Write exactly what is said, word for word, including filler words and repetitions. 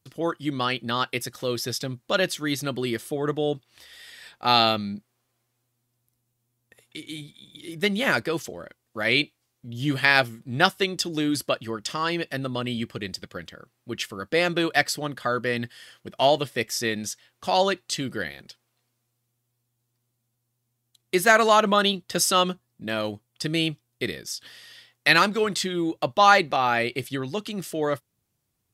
support, you might not. It's a closed system, but it's reasonably affordable. Um, then yeah, go for it, right? You have nothing to lose but your time and the money you put into the printer, which for a Bambu X one Carbon with all the fixins, call it two grand. Is that a lot of money to some? No. To me, it is. And I'm going to abide by, if you're looking for a